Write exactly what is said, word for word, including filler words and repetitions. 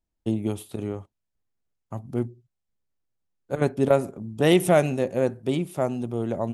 şey gösteriyor. Abi, evet biraz beyefendi, evet beyefendi böyle